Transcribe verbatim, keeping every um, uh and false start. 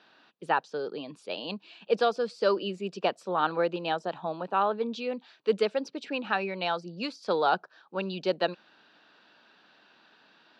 is absolutely insane. It's also so easy to get salon-worthy nails at home with Olive and June. The difference between how your nails used to look when you did them